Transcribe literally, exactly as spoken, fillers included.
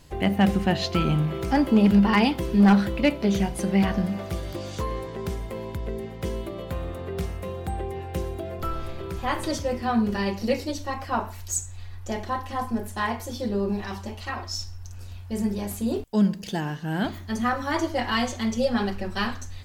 besser zu verstehen und nebenbei noch glücklicher zu werden. Herzlich willkommen bei Glücklich Verkopft, der Podcast mit zwei Psychologen auf der Couch. Wir sind Jessie und Clara und haben heute für euch ein Thema mitgebracht,